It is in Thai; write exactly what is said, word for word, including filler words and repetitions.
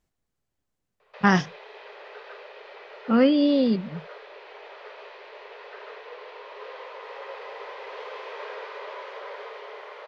อ่ะเฮ้ย